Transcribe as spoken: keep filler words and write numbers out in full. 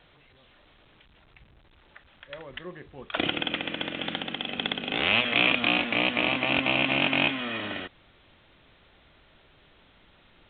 Evo drugi put.